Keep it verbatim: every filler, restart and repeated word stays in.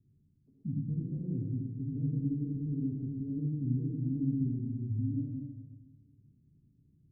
Históricamente, los gatos negros fueron asociados simbólicamente a la brujería.